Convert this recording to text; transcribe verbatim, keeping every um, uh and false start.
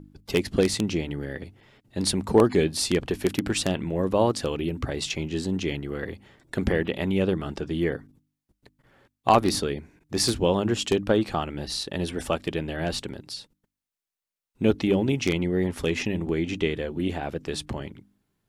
takes place in January, and some core goods see up to fifty percent more volatility in price changes in January compared to any other month of the year. Obviously, this is well understood by economists and is reflected in their estimates. Note the only January inflation and wage data we have at this point